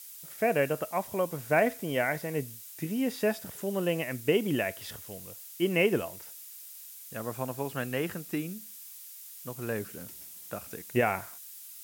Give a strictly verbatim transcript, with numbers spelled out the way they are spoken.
verder dat de afgelopen vijftien jaar zijn er drieënzestig vondelingen en babylijkjes gevonden. In Nederland. Ja, waarvan er volgens mij negentien nog leefden, dacht ik. Ja,